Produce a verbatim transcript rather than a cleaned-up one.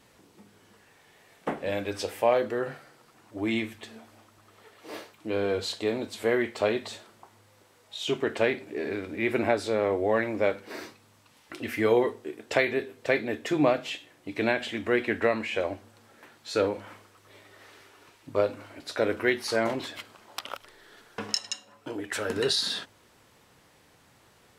And it's a fiber weaved uh, skin. It's very tight, super tight. It even has a warning that if you over tighten it, tighten it too much, you can actually break your drum shell. So, but it's got a great sound. Let me try this.